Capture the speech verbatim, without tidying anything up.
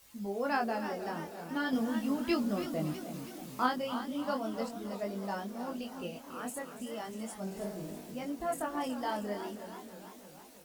Bore ಆದಾಗಲೆಲ್ಲ ನಾನು YouTube ನೋಡ್ತೇನೆ. ಆದ್ರೆ ಈಗ ಒಂದಷ್ಟು ದಿನಗಳಿಂದ ನೋಡ್ಲಿಕ್ಕೆ ಆಸಕ್ತಿ ಅನ್ನಿಸುವಂಥದ್ದು ಎಂಥ ಸಹ ಇಲ್ಲ ಅದರಲ್ಲಿ.